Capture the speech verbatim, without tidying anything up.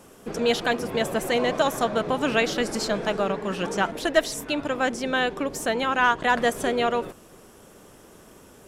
Mieszkańców miasta Sejny to osoby powyżej sześćdziesiątego roku życia. Przede wszystkim prowadzimy klub seniora, radę seniorów.